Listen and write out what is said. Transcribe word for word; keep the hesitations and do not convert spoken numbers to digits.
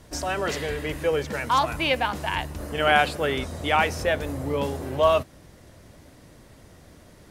Slammers are going to be Philly's Grand Slam. I'll see about that. You know, Ashley, the I seven will love